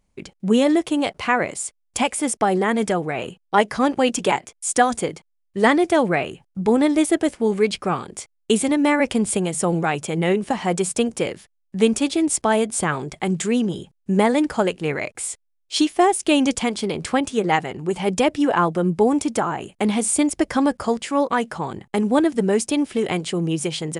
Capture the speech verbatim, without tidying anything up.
We are looking at Paris, Texas by Lana Del Rey. I can't wait to get started. Lana Del Rey, born Elizabeth Woolridge Grant, is an American singer-songwriter known for her distinctive, vintage-inspired sound and dreamy, melancholic lyrics. She first gained attention in twenty eleven with her debut album Born to Die and has since become a cultural icon and one of the most influential musicians of